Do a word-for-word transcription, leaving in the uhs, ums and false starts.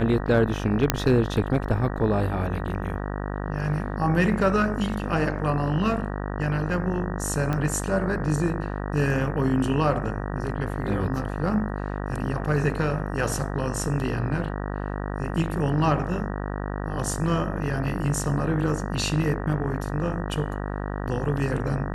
maliyetler düşününce bir şeyleri çekmek daha kolay hale geliyor. Yani Amerika'da ilk ayaklananlar genelde bu senaristler ve dizi e, oyunculardı. Özellikle figüranlar evet. falan. Yani yapay zeka yasaklansın diyenler e, ilk onlardı. Aslında yani insanları biraz işini etme boyutunda çok doğru bir yerden